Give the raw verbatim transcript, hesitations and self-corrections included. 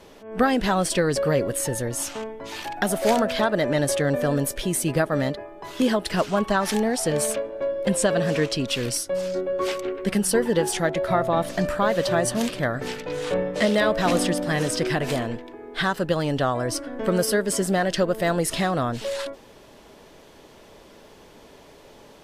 Brian Pallister is great with scissors. As a former cabinet minister in Filmon's P C government, he helped cut one thousand nurses and seven hundred teachers. The Conservatives tried to carve off and privatize home care. And now Pallister's plan is to cut again, half a billion dollars from the services Manitoba families count on.